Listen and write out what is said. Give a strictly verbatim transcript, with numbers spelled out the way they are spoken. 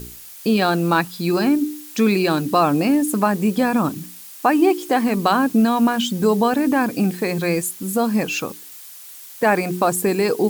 ایان مکیوئن، جولیان بارنز و دیگران و یک دهه بعد نامش دوباره در این فهرست ظاهر شد. در این فاصله او